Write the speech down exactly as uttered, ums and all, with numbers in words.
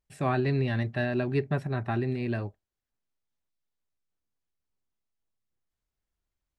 بس علمني، يعني انت لو جيت مثلا هتعلمني ايه لو؟